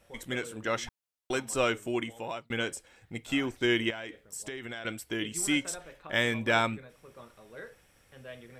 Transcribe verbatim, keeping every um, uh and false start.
Six minutes from Josh Bledsoe, forty-five minutes. Nikhil, thirty-eight. Steven Adams, thirty-six. And um,